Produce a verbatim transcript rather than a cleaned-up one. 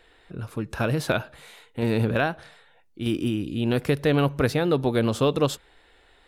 la fortaleza, eh, ¿verdad? Y, y, y no es que esté menospreciando, porque nosotros